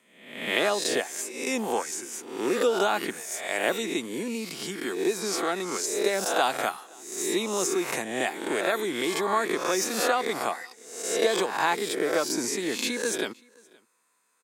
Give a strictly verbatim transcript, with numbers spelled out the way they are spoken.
mail checks, invoices, legal documents, and everything you need to keep your business running with Stamps dot com. Seamlessly connect with every major marketplace and shopping cart. Schedule package pickups and see your cheapest and